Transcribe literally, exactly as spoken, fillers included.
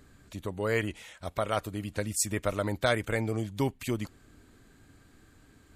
Tito Boeri ha parlato dei vitalizi dei parlamentari, prendono il doppio di